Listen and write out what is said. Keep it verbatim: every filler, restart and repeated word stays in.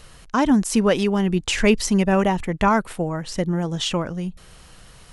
"I don't see what you want to be traipsing about after dark for," said Marilla shortly.